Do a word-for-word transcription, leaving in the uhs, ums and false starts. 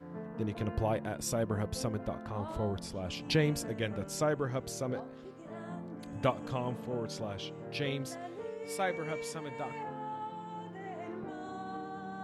then you can apply at cyberhubsummit.com forward slash James. Again, that's cyberhubsummit.com forward slash James. cyberhubsummit.com